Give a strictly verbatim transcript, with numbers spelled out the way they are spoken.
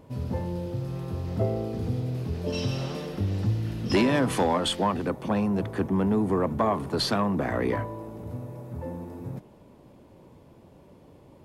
The Air Force wanted a plane that could maneuver above the sound barrier.